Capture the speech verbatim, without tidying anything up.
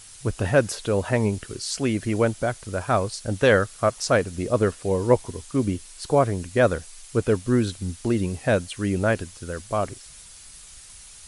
With the head still hanging to his sleeve, he went back to the house, and there caught sight of the other four Rokurokubi squatting together, with their bruised and bleeding heads reunited to their bodies.